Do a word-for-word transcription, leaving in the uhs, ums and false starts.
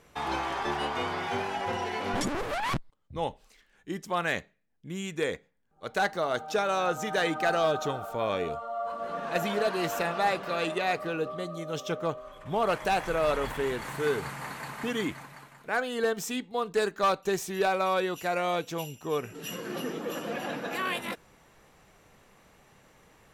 No, itt van-e? Nide, a tekercsel az idei karácsonyfája. Ez így egészen Vájkáig elköllött mennyi, nos csak a mara tetraára fért föl. Piri, remélem szép monterkát teszi el a jó karácsonykor.